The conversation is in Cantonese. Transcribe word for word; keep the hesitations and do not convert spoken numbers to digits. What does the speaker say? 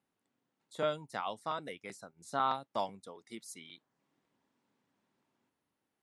將找返嚟嘅神沙當做貼士